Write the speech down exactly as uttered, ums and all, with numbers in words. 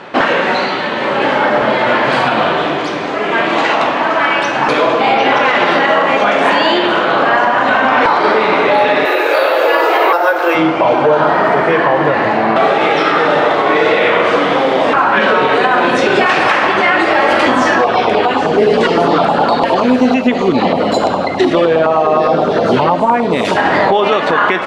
保温也可以保冷。こういう出てくるの？どれや？やばいね。工場直結。